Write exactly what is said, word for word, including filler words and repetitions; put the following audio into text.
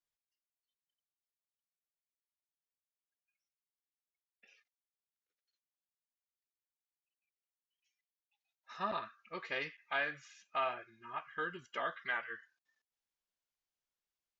Huh, okay. I've uh, not heard of dark matter.